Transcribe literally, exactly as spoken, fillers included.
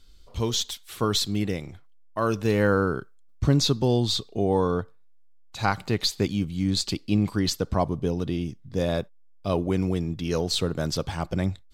post first meeting, are there principles or tactics that you've used to increase the probability that a win-win deal sort of ends up happening?